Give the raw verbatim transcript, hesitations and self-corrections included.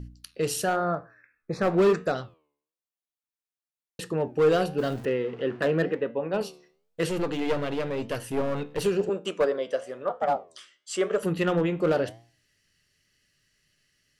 esa, esa vuelta es como puedas durante el timer que te pongas. Eso es lo que yo llamaría meditación. Eso es un tipo de meditación, ¿no? Para, siempre funciona muy bien con la respiración.